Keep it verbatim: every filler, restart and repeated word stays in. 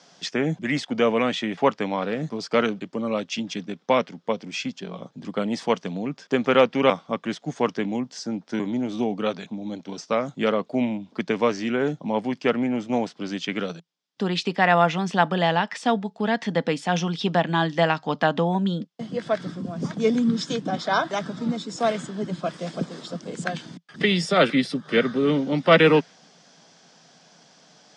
Știi? Riscul de avalanșe e foarte mare, o scară de până la cinci, de patru, patru și ceva, pentru că a nins foarte mult. Temperatura a crescut foarte mult, sunt minus două grade în momentul ăsta, iar acum câteva zile am avut chiar minus nouăsprezece grade. Turiștii care au ajuns la Bâlealac s-au bucurat de peisajul hibernal de la Cota două mii. E foarte frumos, e liniștit așa, dacă prinde și soare se vede foarte, foarte mișto peisajul. Peisajul e superb, îmi pare rău.